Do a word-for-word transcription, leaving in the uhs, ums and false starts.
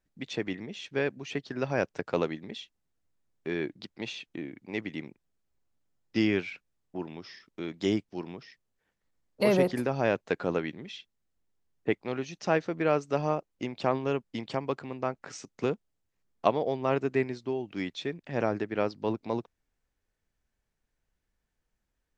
biçebilmiş ve bu şekilde hayatta kalabilmiş. E, gitmiş e, ne bileyim deer vurmuş, e, geyik vurmuş. O Evet. şekilde hayatta kalabilmiş. Teknoloji tayfa biraz daha imkanları imkan bakımından kısıtlı ama onlar da denizde olduğu için herhalde biraz balık malık